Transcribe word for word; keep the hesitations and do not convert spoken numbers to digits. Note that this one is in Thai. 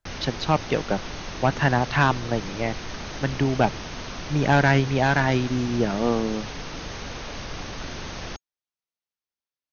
ฉันชอบเกี่ยวกับวัฒนธรรมอะไรอย่างเงี้ยมันดูแบบมีอะไรมีอะไรดีอ่ะเออ